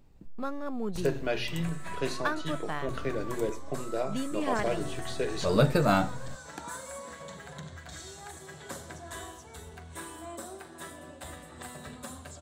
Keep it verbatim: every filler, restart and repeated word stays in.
Cette machine, pressentie pour contrer la nouvelle Honda, n'aura pas le succès escompté. But look at that.